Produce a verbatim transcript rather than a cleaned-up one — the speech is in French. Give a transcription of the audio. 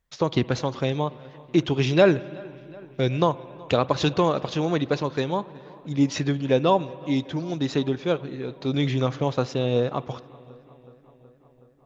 Instant qui est passé entre les mains est original, euh, non. Car à partir du temps, à partir du moment où il est passé entre les mains, il est, c'est devenu la norme et tout le monde essaye de le faire, étant donné que j'ai une influence assez importante.